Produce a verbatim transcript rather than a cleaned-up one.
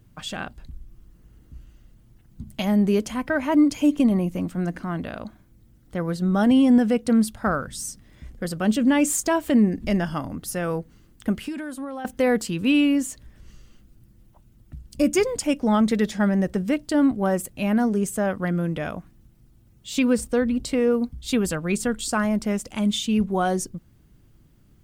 wash up. And the attacker hadn't taken anything from the condo. There was money in the victim's purse. There was a bunch of nice stuff in, in the home. So computers were left there, T Vs. It didn't take long to determine that the victim was Annalisa Raimundo. She was thirty-two, she was a research scientist, and she was